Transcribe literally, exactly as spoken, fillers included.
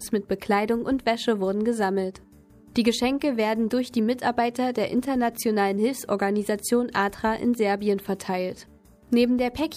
mit Bekleidung und Wäsche wurden gesammelt. Die Geschenke werden durch die Mitarbeiter der internationalen Hilfsorganisation A T R A in Serbien verteilt. Neben der